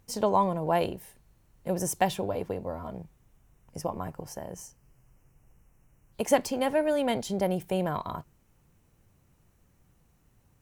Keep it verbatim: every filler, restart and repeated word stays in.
Sit along on a wave. It was a special wave we were on, is what Michael says. Except he never really mentioned any female art.